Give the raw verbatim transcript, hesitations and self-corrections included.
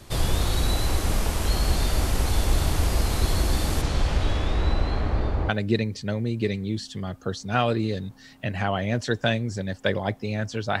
Kind of getting to know me, getting used to my personality and and how I answer things, and if they like the answers I